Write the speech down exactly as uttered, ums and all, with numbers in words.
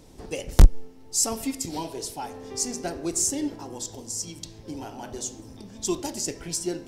birth. Psalm fifty-one verse five says that with sin I was conceived in my mother's womb. So that is a Christian